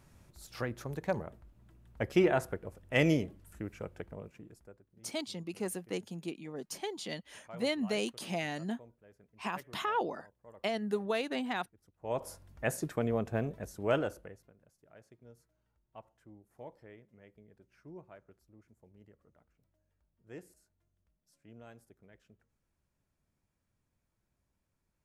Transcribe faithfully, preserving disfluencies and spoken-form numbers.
straight from the camera. A key aspect of any future technology is that it needs attention, because if they can get your attention, then they can have power. And the way they have it supports S T twenty-one ten as well as baseband S D I signals up to four K, making it a true hybrid solution for media production. This streamlines the connection to